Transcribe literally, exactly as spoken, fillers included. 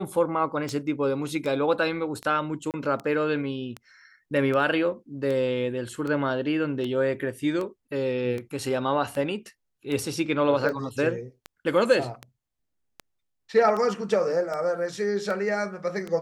formado con ese tipo de música. Y luego también me gustaba mucho un rapero de mi, de mi barrio, de, del sur de Madrid, donde yo he crecido, eh, que se llamaba Zenith. Ese sí que no lo vas a conocer. Sí. ¿Le conoces? Ah. Sí, algo he escuchado de él. A ver, ese salía, me parece que con